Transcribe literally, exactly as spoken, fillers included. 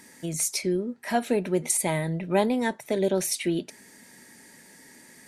These two, covered with sand, running up the little street.